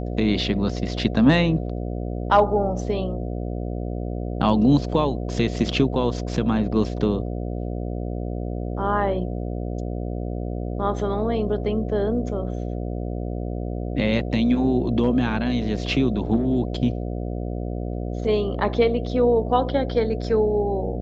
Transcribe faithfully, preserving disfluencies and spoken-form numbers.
Você chegou a assistir também? Alguns, sim. Alguns, qual você assistiu, qual que você mais gostou? Ai. Nossa, eu não lembro, tem tantos. É, tem o do Homem-Aranha, já assistiu? Do Hulk. Sim, aquele que o. Qual que é aquele que o